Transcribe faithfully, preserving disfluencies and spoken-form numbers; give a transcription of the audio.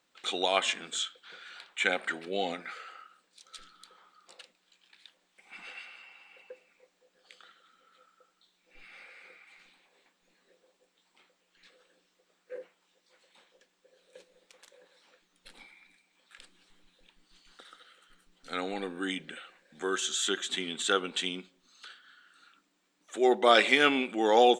Colossians chapter one. And I want to read verses sixteen and seventeen. For by him were all